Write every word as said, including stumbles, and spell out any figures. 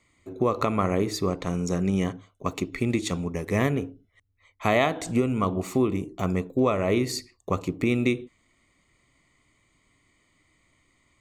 kuwa kama rais wa Tanzania kwa kipindi cha muda gani? Hayati John Magufuli amekuwa rais kwa kipindi